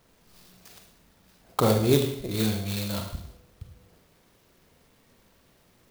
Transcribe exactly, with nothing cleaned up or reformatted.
камиль и амина